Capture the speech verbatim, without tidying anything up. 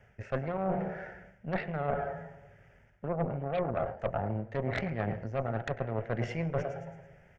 فاليوم نحن رغم انه والله طبعا تاريخيا زمن الكتبة والفارسيين، بس